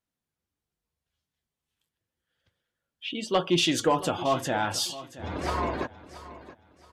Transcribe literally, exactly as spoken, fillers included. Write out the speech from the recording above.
She's lucky she's got a hot ass.